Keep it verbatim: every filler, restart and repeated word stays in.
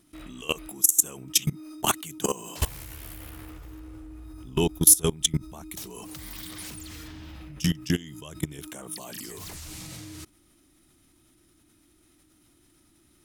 Locução de impacto. Locução de impacto. D J Wagner Carvalho.